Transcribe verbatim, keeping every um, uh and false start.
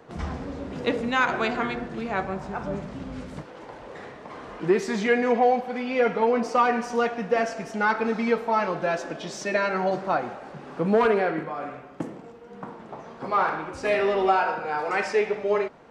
If not, wait, how many people we have on Tuesday? This is your new home for the year. Go inside and select a desk. It's not going to be your final desk, but just sit down and hold tight. Good morning, everybody. Come on, you can say it a little louder than that. When I say good morning,